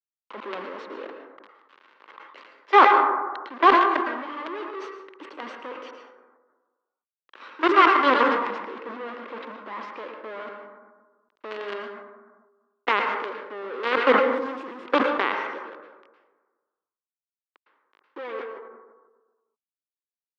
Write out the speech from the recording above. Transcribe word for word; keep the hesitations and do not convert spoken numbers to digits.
at the end of this video. So, that's the thing. How to make this, this basket. It doesn't have to be a little basket. You can do like a picnic basket or a basket for, or for this, this basket. Great.